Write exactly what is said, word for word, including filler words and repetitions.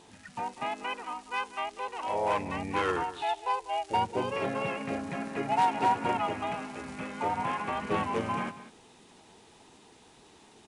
Oh, nerds.